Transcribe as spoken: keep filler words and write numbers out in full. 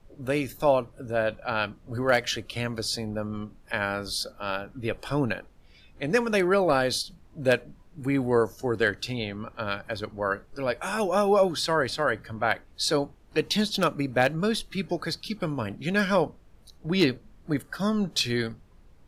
they thought that um, we were actually canvassing them as uh, the opponent. And then when they realized that we were for their team, uh, as it were, they're like, oh, oh, oh, sorry, sorry, come back. So it tends to not be bad. Most people, because keep in mind, you know how we, we've come to